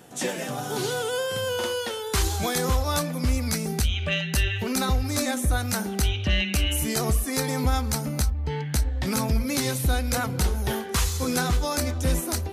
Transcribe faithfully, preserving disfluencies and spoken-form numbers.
Moyo wangu mimi unaumia sana, sio siri mama, naumia sana unavonitesa.